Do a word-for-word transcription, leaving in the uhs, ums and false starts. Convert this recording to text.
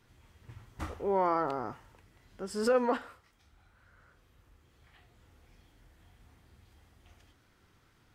哇，这是什么？